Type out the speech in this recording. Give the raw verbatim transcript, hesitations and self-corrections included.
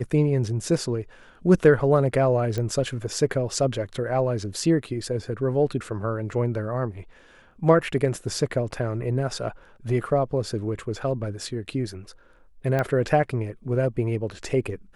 Athenians in Sicily, with their Hellenic allies and such of the Sicel subjects or allies of Syracuse as had revolted from her and joined their army, marched against the Sicel town Inessa, the acropolis of which was held by the Syracusans, and after attacking it, without being able to take it,